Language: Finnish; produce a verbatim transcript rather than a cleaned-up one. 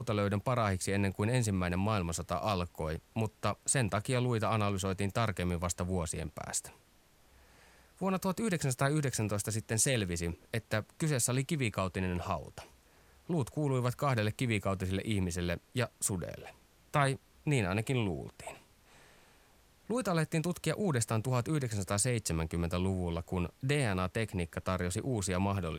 Löydön parahiksi ennen kuin ensimmäinen maailmansota alkoi, mutta sen takia luita analysoitiin tarkemmin vasta vuosien päästä. Vuonna tuhatyhdeksänsataayhdeksäntoista sitten selvisi, että kyseessä oli kivikautinen hauta. Luut kuuluivat kahdelle kivikautiselle ihmiselle ja sudelle. Tai niin ainakin luultiin. Luita alettiin tutkia uudestaan tuhatyhdeksänsataaseitsemänkymmentäluvulla, kun D N A-tekniikka tarjosi uusia mahdollisuuksia.